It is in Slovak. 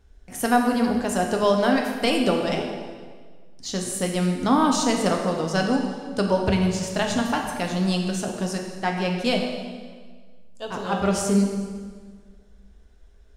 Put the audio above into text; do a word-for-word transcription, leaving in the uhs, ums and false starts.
Tak sa vám budem ukázať, to bolo v tej dobe, šesť sedem, no šesť rokov dozadu, to bol pre nich strašná facka, že niekto sa ukazuje tak, jak je. A, a proste